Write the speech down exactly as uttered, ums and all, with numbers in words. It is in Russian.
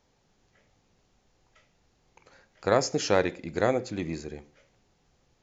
красный шарик игра на телевизоре